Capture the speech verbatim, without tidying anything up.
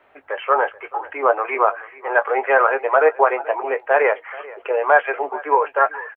personas que cultivan oliva en la provincia de Albacete, más de cuarenta mil hectáreas, y que además es un cultivo que está